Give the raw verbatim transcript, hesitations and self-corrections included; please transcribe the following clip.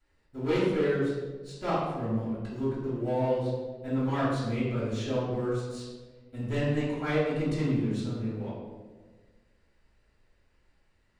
The wayfarers stopped for a moment to look at the walls and the marks made by the shell bursts, and then they quietly continued their Sunday walk.